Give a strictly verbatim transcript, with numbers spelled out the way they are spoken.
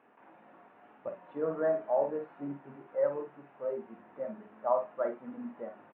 But children always seem to be able to play with them without frightening them.